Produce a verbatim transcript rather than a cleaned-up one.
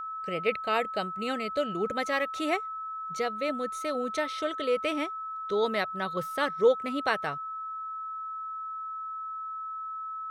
Credit card कंपनियों ने तो लूट मचा रखी है। जब वे मुझसे ऊंचा शुल्क लेते हैं तो मैं अपना गुस्सा रोक नहीं पाता।